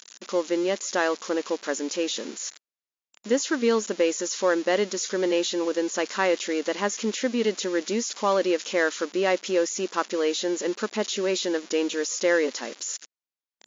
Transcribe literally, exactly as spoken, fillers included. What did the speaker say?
vignette-style clinical presentations. This reveals the basis for embedded discrimination within psychiatry that has contributed to reduced quality of care for B I P O C populations and perpetuation of dangerous stereotypes.